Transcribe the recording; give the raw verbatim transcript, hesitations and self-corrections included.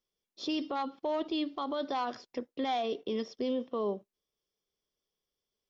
She brought fourteen rubber ducks to play in the swimming pool.